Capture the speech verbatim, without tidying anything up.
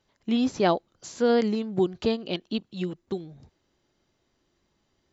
Lee Seow Ser Lim Boon Keng and Ip Yiu Tung